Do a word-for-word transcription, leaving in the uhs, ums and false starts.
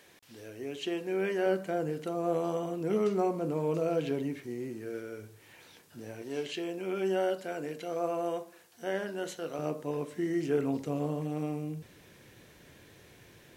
Derrière chez nous, il y a tant de temps, nous l'emmenons la jolie fille. Derrière chez nous, il y a tant de temps, elle ne sera pas figée longtemps.